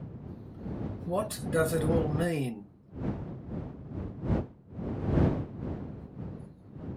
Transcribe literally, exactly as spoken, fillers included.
What does it all mean?